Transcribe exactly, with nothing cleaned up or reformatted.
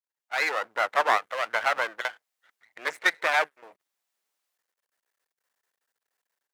أيوه، ده طبعًا، طبعًا ده هبل ده، الناس تجتهد